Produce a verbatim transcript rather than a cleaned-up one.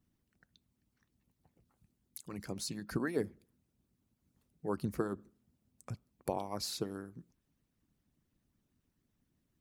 When it comes to your career, working for a boss or